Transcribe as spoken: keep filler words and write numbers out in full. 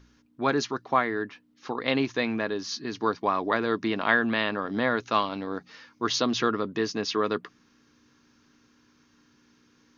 what is required for anything that is, is worthwhile, whether it be an Ironman or a marathon or, or some sort of a business or other